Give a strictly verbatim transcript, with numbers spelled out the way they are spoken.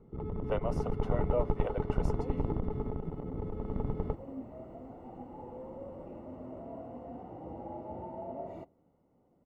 They must have turned off the electricity.